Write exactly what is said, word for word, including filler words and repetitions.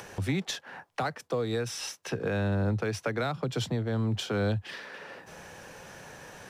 Tak, to jest, to jest ta gra, chociaż nie wiem, czy